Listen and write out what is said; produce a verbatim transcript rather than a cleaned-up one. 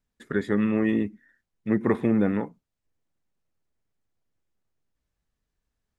expresión muy, muy profunda, ¿no?